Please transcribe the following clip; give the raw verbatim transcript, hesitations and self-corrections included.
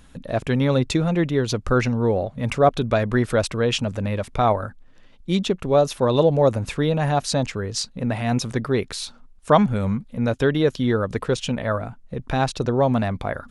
After nearly two hundred years of Persian rule, interrupted by a brief restoration of the native power, Egypt was for a little more than three and a half centuries in the hands of the Greeks, from whom, in the thirtieth year of the Christian era, it passed to the Roman Empire.